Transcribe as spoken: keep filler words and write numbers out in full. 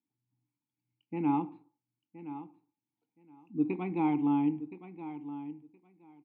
and out, and out, and out. Look at my guideline, look at my guideline, look at my guideline.